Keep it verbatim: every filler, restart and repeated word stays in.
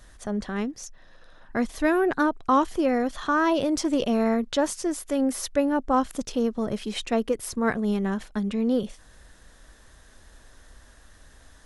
sometimes, are thrown up off the earth high into the air just as things spring up off the table if you strike it smartly enough underneath.